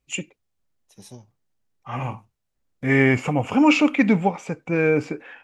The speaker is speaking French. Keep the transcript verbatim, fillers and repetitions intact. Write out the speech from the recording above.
Suite. C'est ça. Ah. Et ça m'a vraiment choqué de voir cette, euh, ce-